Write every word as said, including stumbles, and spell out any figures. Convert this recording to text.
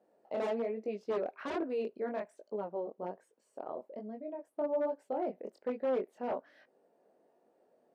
And I'm here to teach you how to be your next level Lux self and live your next level Lux life. It's pretty great. So